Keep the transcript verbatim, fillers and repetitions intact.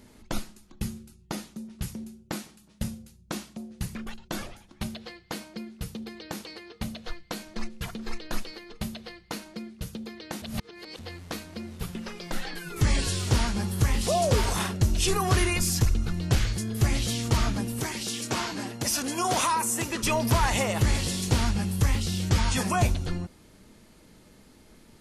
You know what it is? Fresh ramen, fresh ramen. It's a new hot single joint right here. Fresh ramen, fresh ramen. You wait.